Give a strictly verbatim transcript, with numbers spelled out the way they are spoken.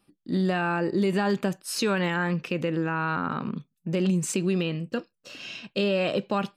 la, l'esaltazione anche della, dell'inseguimento e, e porta